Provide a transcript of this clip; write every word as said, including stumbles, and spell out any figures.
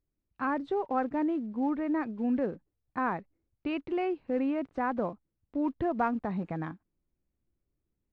ᱟᱨᱡᱚ organic ᱜᱩᱲ ᱨᱮᱱᱟᱜ ᱜᱩᱸᱰᱟᱹ ᱟᱨ ᱴᱮᱴᱞᱮᱭ ᱦᱟᱹᱲᱭᱟᱹᱨ ᱪᱟ ᱰᱚ ᱯᱩᱨᱴᱷᱟᱹ ᱵᱟᱝ ᱛᱟᱦᱮᱸᱠᱟᱱᱟ ᱾